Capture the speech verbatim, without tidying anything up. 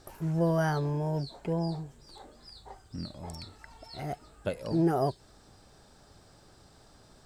Buamog to. Noong. Eh, nook.